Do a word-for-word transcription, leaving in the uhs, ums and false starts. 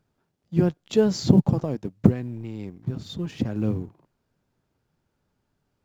You are just so caught up with the brand name. You're so shallow.